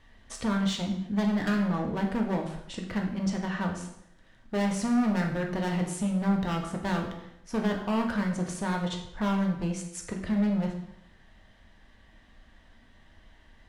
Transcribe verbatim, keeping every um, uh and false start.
Astonishing that an animal like a wolf should come into the house, but I soon remembered that I had seen no dogs about, so that all kinds of savage, prowling beasts could come in with